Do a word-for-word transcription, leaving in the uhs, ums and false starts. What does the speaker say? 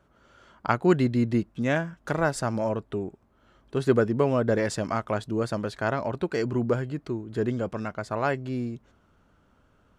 Aku dididiknya keras sama ortu. Terus tiba-tiba mulai dari S M A kelas dua sampai sekarang ortu kayak berubah gitu. Jadi nggak pernah kasar lagi.